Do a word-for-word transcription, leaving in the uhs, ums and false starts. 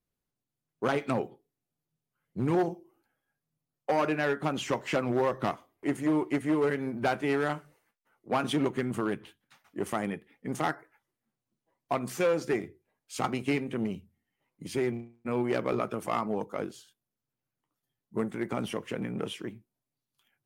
right now. No ordinary construction worker. If you if you were in that area, once you're looking for it, you find it. In fact, on Thursday, Sabi came to me. He said, no, we have a lot of farm workers going to the construction industry.